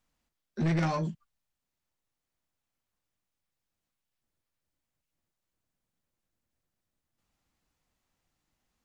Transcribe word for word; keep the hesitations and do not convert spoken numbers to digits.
Legal.